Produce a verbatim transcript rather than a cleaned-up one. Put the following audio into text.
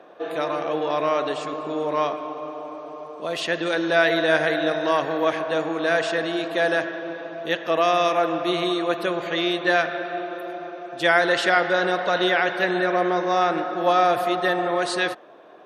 شكر أو أراد شكورا. وأشهد أن لا إله إلا الله وحده لا شريك له إقرارا به وتوحيدا، جعل شعبان طليعة لرمضان وافدا وسفيدا